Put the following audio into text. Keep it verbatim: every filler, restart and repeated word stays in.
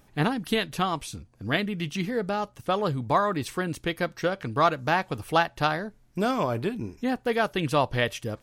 And I'm Kent Thompson. And Randy, did you hear about the fella who borrowed his friend's pickup truck and brought it back with a flat tire? No, I didn't. Yeah, they got things all patched up.